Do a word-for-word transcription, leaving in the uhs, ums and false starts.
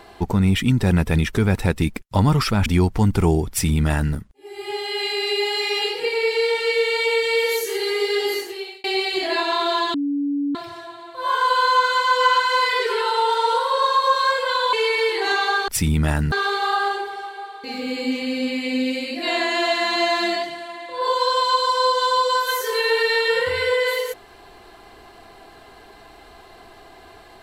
okon és interneten is követhetik a marosvásdió pont ro címen. Címen.